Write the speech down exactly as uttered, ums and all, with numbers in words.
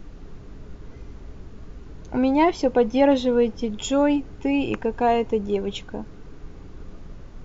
У меня все поддерживаете Джой, ты и какая-то девочка.